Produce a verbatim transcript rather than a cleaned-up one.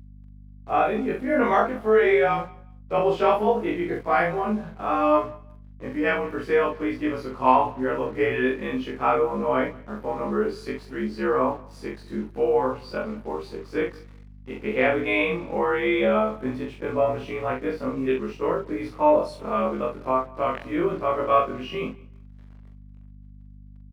Uh, if you're in the market for a uh, double shuffle, if you could find one, uh, if you have one for sale, please give us a call. We are located in Chicago, Illinois. Our phone number is six three zero, six two four, seven four six six. If you have a game or a uh, vintage pinball machine like this and need it restored, please call us. Uh, we'd love to talk, talk to you and talk about the machine.